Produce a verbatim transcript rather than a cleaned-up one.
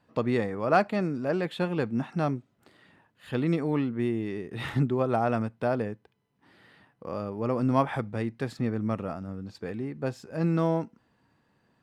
طبيعي، ولكن لأقول لك شغلة نحن خلّيني أقول بدول العالم التالت، ولو إنه ما باحب هاي التسمية بالمرّة أنا بالنسبة إلي، بس إنه